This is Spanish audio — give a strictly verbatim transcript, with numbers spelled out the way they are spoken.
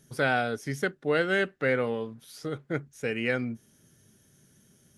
O sea, sí se puede, pero serían